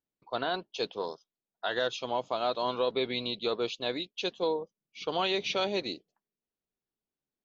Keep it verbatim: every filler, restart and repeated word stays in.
کنند چطور؟ اگر شما فقط آن را ببینید یا بشنوید چطور؟ شما یک شاهدید.